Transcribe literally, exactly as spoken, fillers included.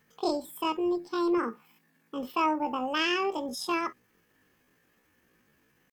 piece suddenly came off and fell with a loud and sharp